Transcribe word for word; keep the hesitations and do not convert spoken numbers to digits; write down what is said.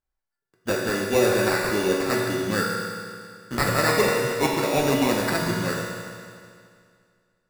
that there was an actual attempted murder. And again, it could only be an attempted murder.